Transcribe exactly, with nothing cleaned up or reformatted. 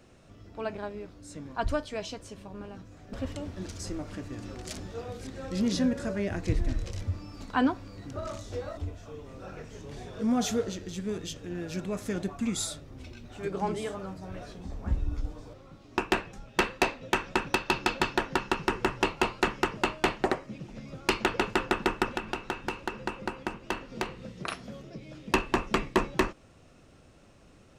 Pour la gravure. C'est moi. Ah, toi, tu achètes ces formats-là. Préféré? C'est ma préférée. Je n'ai jamais travaillé à quelqu'un. Ah non? Moi, je veux, je, je, veux, je, je dois faire de plus. Tu veux grandir dans ton métier. Ouais.